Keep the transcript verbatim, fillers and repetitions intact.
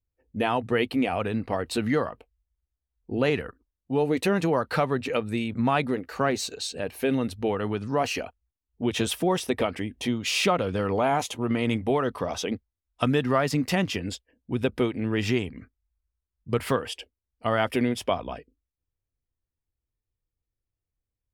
now breaking out in parts of Europe. Later, we'll return to our coverage of the migrant crisis at Finland's border with Russia, which has forced the country to shutter their last remaining border crossing amid rising tensions with the Putin regime. But first, our afternoon spotlight.